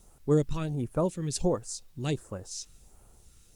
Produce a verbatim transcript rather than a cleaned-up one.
whereupon he fell from his horse, lifeless.